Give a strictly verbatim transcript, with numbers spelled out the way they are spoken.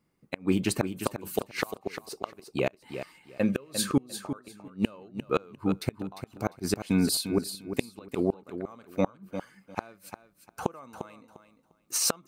and we just have, we just have full shockwaves of it yet. Yeah. And those who who know, uh, who tend to occupy positions with, with things like the World Economic Forum, have, have put online some